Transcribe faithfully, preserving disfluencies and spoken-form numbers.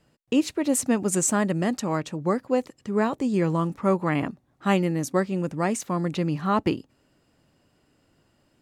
Each participant was assigned a mentor to work with throughout the year-long program. Heinen is working with rice farmer Jimmy Hoppy.